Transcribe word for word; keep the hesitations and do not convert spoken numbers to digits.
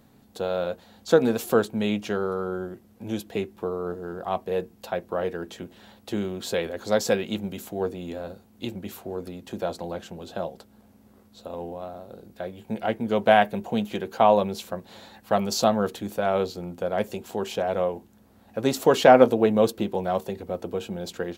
uh, certainly the first major newspaper op-ed type writer to to say that, because I said it even before the uh, even before the two thousand election was held. So uh, you can, I can go back and point you to columns from from the summer of two thousand that I think foreshadow, at least foreshadow the way most people now think about the Bush administration.